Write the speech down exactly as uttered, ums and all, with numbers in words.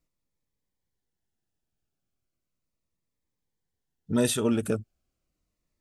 ماشي قول لي كده.